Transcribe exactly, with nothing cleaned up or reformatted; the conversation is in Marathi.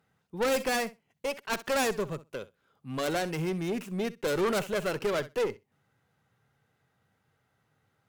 वय काय, एक आकडा येतो फक्त. मला नेहमीच मी तरुण असल्यासारखे वाटते.